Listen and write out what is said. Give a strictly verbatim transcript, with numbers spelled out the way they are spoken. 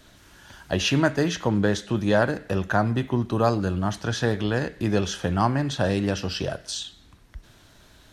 Així mateix convé estudiar el canvi cultural del nostre segle i dels fenòmens a ell associats.